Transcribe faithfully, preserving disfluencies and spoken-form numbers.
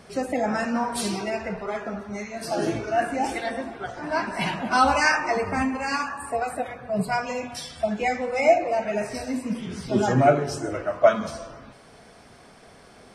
Echaste la mano de manera temporal con los medios, Adri, gracias. Gracias por la pregunta. Ahora Alejandra se va a hacer responsable, Santiago, de las relaciones institucionales de la campaña.